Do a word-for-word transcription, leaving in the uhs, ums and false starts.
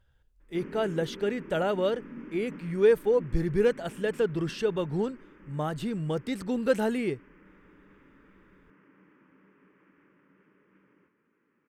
एका लष्करी तळावर एक यू.एफ.ओ. भिरभिरत असल्याचं दृश्य बघून माझी मतीच गुंग झालीय.